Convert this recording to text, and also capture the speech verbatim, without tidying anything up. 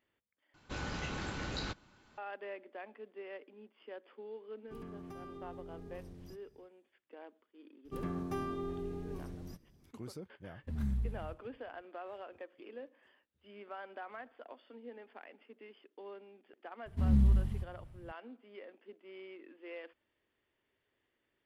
Der Gedanke der Initiatorinnen, das waren Barbara Wetzel und Gabriele. Grüße, ja. Genau, Grüße an Barbara und Gabriele. Die waren damals auch schon hier in dem Verein tätig und damals war es so, dass hier gerade auf dem Land die N P D sehr